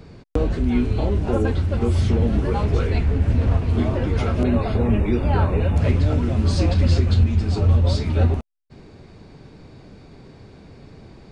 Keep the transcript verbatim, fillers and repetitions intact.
Welcome you on board the Flon Railway. We will be travelling from Wildau, eight hundred sixty-six metres above sea level.